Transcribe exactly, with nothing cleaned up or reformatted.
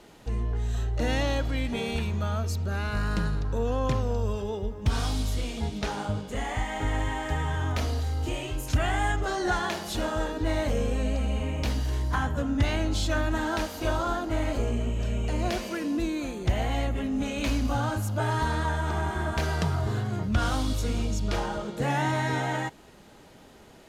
Every knee must bow. Oh, mountain bow down, kings tremble at your name, at the mention of your name. Every knee, every knee must bow. Mountains bow down.